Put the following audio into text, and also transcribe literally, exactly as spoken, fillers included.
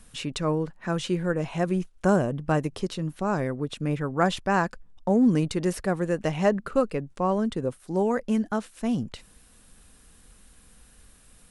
She told how she heard a heavy thud by the kitchen fire, which made her rush back, only to discover that the head cook had fallen to the floor in a faint.